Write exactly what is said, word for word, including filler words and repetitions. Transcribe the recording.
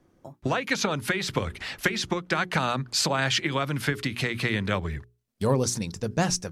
Like us on Facebook, facebook.com slash 1150 KKNW. You're listening to the best of